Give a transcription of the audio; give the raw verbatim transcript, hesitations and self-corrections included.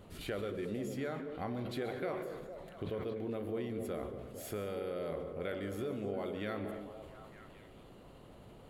și-a dat demisia. Am încercat cu toată bunăvoința să realizăm o alianță